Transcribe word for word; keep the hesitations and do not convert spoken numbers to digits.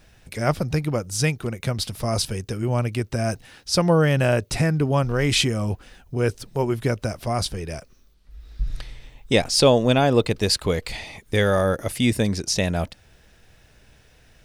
I often think about zinc when it comes to phosphate, that we want to get that somewhere in a ten to one ratio with what we've got that phosphate at. Yeah, so when I look at this quick, there are a few things that stand out.